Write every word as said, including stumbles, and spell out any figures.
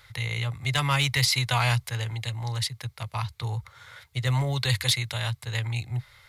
teen ja mitä mä itse siitä ajattelen, miten mulle sitten tapahtuu, miten muut ehkä siitä ajattelee,